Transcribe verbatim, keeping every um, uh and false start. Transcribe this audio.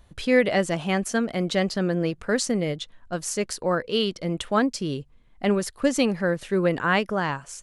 appeared as a handsome and gentlemanly personage of six or eight and twenty, and was quizzing her through an eyeglass.